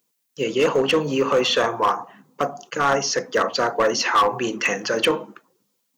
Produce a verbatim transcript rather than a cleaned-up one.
爺爺好鍾意去上環畢街食油炸鬼炒麵艇仔粥